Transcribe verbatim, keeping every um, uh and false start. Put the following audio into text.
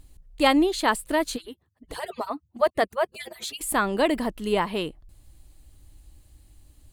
त्यांनी शास्त्राची धर्म व तत्त्वज्ञानाशी सांगड घातली आहे.